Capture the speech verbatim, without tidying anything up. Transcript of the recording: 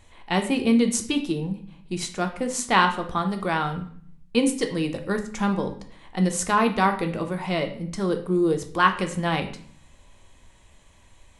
As he ended speaking, he struck his staff upon the ground. Instantly the earth trembled, and the sky darkened overhead until it grew as black as night.